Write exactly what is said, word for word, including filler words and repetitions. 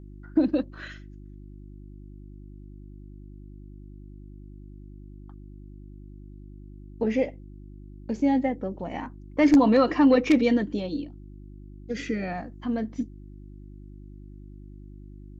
我是我现在在德国呀，但是我没有看过这边的电影，就是他们自